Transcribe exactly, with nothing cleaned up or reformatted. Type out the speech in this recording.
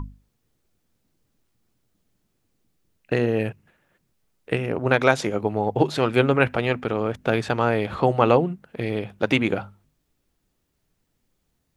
Eh, eh, una clásica, como, oh, se me olvidó el nombre en español, pero esta que se llama eh, Home Alone, eh, la típica.